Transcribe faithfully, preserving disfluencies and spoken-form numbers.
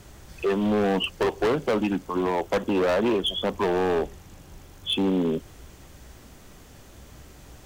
hemos propuesto al directorio partidario y eso se aprobó sin